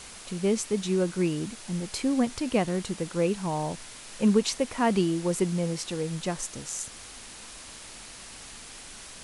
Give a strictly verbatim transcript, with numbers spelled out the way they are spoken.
To this the Jew agreed, and the two went together to the great hall, in which the Kadi was administering justice.